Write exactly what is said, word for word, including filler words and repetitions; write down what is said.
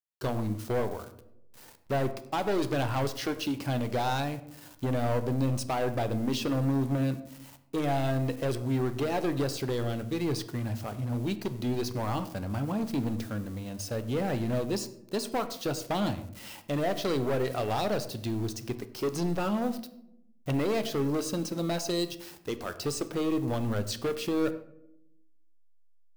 going forward. Like, I've always been a house churchy kind of guy, you know, been inspired by the missional movement. And as we were gathered yesterday around a video screen, I thought, you know, we could do this more often. And my wife even turned to me and said, yeah, you know, this, this works just fine. And actually what it allowed us to do was to get the kids involved. And they actually listened to the message. They participated. One read scripture.